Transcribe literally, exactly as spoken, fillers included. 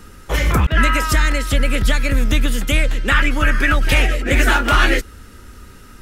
Niggas shining shit, niggas jacking if niggas was dead, Naughty would've been okay. Niggas not blind.